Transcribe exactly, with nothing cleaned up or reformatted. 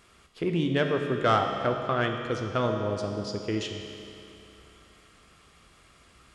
Katie never forgot how kind Cousin Helen was on this occasion.